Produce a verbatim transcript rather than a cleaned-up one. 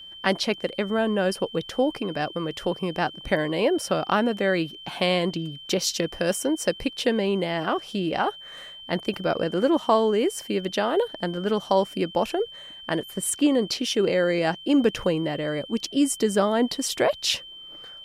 and check that everyone knows what we're talking about when we're talking about the perineum. So I'm a very handy gesture person. So picture me now here and think about where the little hole is for your vagina and the little hole for your bottom. And it's the skin and tissue area in between that area, which is designed to stretch.